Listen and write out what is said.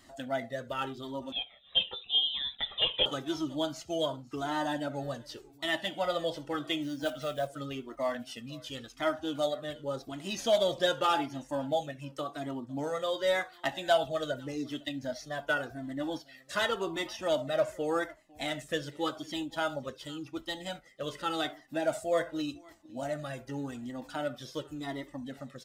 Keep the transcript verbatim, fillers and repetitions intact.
and right, dead bodies all over. Like, this is one school I'm glad I never went to. And I think one of the most important things in this episode, definitely regarding Shinichi and his character development, was when he saw those dead bodies and for a moment he thought that it was Murano there. I think that was one of the major things that snapped out of him, and it was kind of a mixture of metaphoric and physical at the same time, of a change within him. It was kind of like, metaphorically, what am I doing? You know, kind of just looking at it from different perspectives.